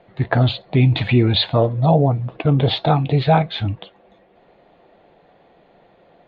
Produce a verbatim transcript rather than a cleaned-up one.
because the interviewers felt no one would understand his accent.